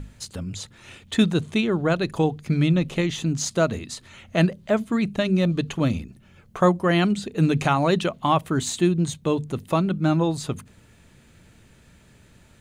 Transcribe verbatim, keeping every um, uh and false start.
systems to the theoretical communication studies and everything in between. Programs in the college offer students both the fundamentals of